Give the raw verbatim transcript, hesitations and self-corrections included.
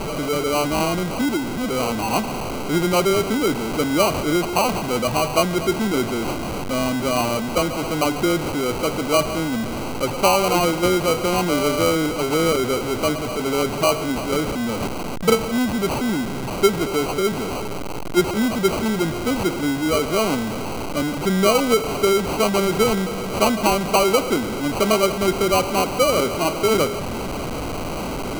where there are none including where there are not. Even though there are teenagers, and yes, it is possible to have done with the teenagers. And uh, thanks to my kids, uh, such a blessing. And as Paul and I raise our family, we're very aware that we're thankful for the Lord's passing His grace in this. But it's easy to see physical stages. It's easy to see when physically we are growing. And to know what stage someone is in, sometimes by looking. And some of us may say that's not fair, it's not fair that